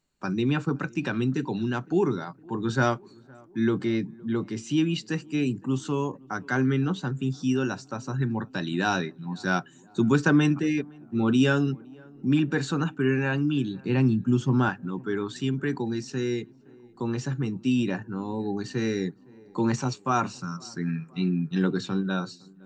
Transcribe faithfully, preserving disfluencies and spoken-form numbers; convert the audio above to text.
pandemia fue prácticamente como una purga, porque, o sea, lo que, lo que sí he visto es que incluso acá al menos han fingido las tasas de mortalidades, ¿no? O sea, supuestamente morían mil personas, pero eran mil, eran incluso más, ¿no? Pero siempre con ese, con esas mentiras, ¿no? Con ese, con esas farsas en, en, en lo que son las,